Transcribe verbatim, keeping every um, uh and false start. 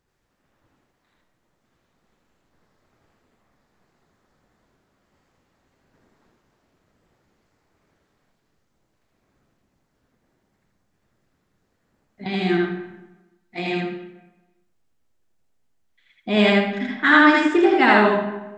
É, é, é. Ah, mas que legal.